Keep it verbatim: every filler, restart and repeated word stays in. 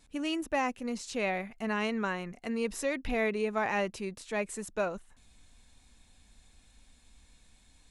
He leans back in his chair, and I in mine, and the absurd parody of our attitude strikes us both.